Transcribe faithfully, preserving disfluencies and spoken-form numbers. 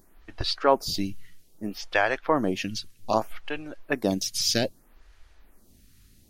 the Streltsy in static formations, often against set